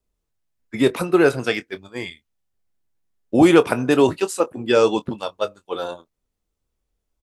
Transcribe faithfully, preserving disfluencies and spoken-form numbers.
그게 판도라의 상자이기 때문에 오히려 반대로 흑역사 공개하고 돈 안 받는 거랑